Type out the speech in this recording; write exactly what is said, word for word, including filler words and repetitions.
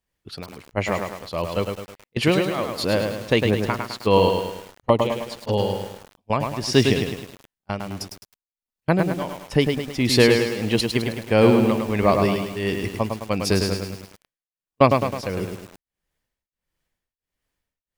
loosen that much pressure off myself. So it's really about uh, taking a task or project or life decision and kind of not taking it too seriously and just giving it a go and not worrying about the, the, the consequences. And not necessarily